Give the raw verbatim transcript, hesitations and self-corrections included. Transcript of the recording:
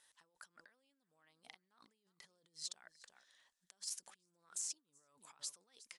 I will come early in the morning and not leave until it is dark. Thus the queen will not see me row across the lake.